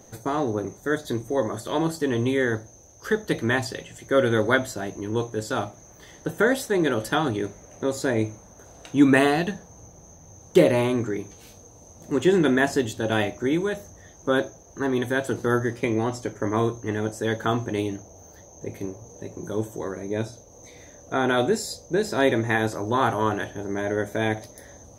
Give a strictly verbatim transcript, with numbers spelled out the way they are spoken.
the following, first and foremost, almost in a near cryptic message. If you go to their website and you look this up, the first thing it'll tell you, it'll say, "You mad? Get angry." Which isn't a message that I agree with, but, I mean, if that's what Burger King wants to promote, you know, it's their company, and they can they can go for it, I guess. Uh, now, this, this item has a lot on it, as a matter of fact.